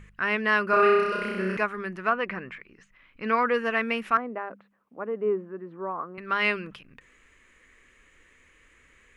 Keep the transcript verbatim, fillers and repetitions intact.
I am now going to look into the government of other countries, in order that I may find out what it is that is wrong in my own kingdom.